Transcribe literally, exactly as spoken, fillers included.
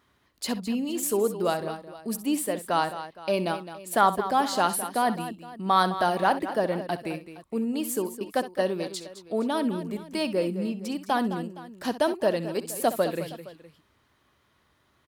ਛੱਬੀਵੀਂ ਸੋਧ ਦੁਆਰਾ ਉਸਦੀ ਸਰਕਾਰ ਇਨ੍ਹਾਂ ਸਾਬਕਾ ਸ਼ਾਸਕਾਂ ਦੀ ਮਾਨਤਾ ਰੱਦ ਕਰਨ ਅਤੇ ਉੱਨੀ ਸੌ ਇਕਹੱਤਰ ਵਿੱਚ ਉਨ੍ਹਾਂ ਨੂੰ ਦਿੱਤੇ ਗਏ ਨਿੱਜੀ ਧਨ ਨੂੰ ਖ਼ਤਮ ਕਰਨ ਵਿੱਚ ਸਫ਼ਲ ਰਹੀ।